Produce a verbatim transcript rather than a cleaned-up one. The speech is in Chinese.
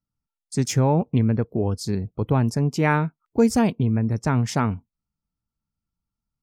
只求你们的果子不断增加，归在你们的账上。